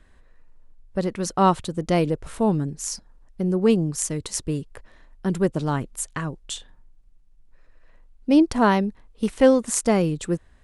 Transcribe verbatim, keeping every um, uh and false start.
But it was after the daily performance, in the wings, so to speak, and with the lights out. Meantime, he filled the stage with